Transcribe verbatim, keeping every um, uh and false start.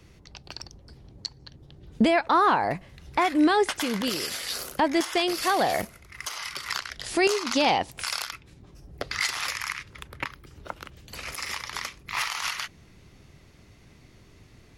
There are, at most, two beads of the same color. Free gifts.